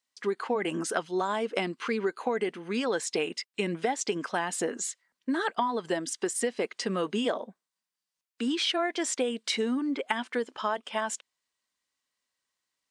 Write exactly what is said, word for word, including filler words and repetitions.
recordings of live and pre-recorded real estate investing classes, not all of them specific to Mobile. Be sure to stay tuned after the podcast